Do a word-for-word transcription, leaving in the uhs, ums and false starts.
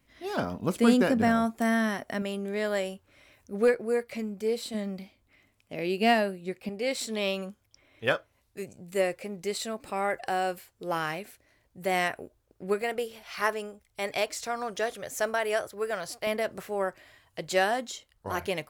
Yeah, let's break that down. Think about that. I mean, really, we're we're conditioned. There you go. You're conditioning. Yep. The conditional part of life that we're going to be having an external judgment. Somebody else, we're going to stand up before a judge, right. like in a